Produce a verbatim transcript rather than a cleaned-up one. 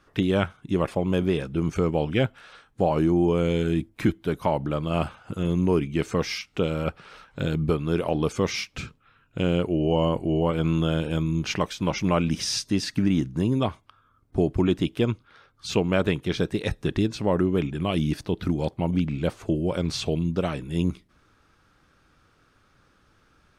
partiet, i hvert fall med Vedum før valget, var jo eh, kutte kablene, eh, Norge først, eh, bønder aller først, eh, og, og en, en slags nasjonalistisk vridning da, på politikken, som jeg tenker sett i ettertid, så var det jo veldig naivt å tro at man ville få en sånn dreining